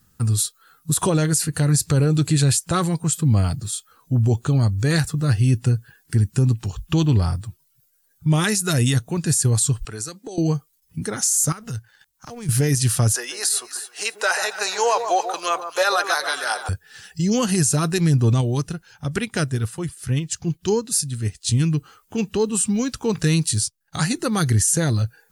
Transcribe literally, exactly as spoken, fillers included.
Os colegas ficaram esperando o que já estavam acostumados, o bocão aberto da Rita, gritando por todo lado. Mas daí aconteceu a surpresa boa, engraçada. Ao invés de fazer isso, Rita arreganhou a boca numa bela gargalhada. E uma risada emendou na outra, a brincadeira foi em frente, com todos se divertindo, com todos muito contentes. A Rita Magricela